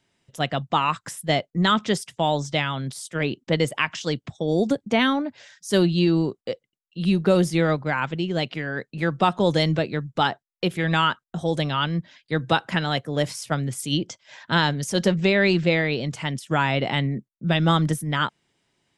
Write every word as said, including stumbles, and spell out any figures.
It's like a box that not just falls down straight, but is actually pulled down. So you you go zero gravity, like you're you're buckled in, but your butt, if you're not holding on, your butt kind of like lifts from the seat. Um, so it's a very, very intense ride. And my mom does not